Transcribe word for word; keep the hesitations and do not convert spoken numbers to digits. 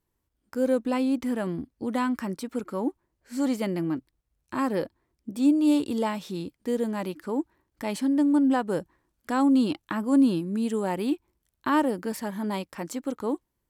गोरोबलायै धोरोम उदां खान्थिफोरखौ जुरिजेनदोंमोन आरो दीन ए इलाही दोरोङारिखौ गायसनदोंमोनब्लाबो गावनि आगुनि मिरुआरि आरो गोसारहोनाय खान्थिफोरखौ